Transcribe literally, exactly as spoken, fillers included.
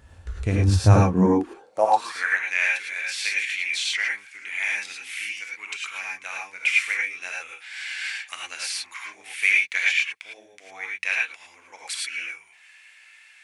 Getting the top rope. Also very that uh, safety and strength through the hands and feet of it to climb down that frail ladder, unless some cruel fate dashed the poor boy dead upon the rocks below.